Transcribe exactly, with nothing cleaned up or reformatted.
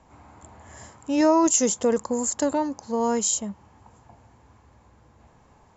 я учусь только во втором классе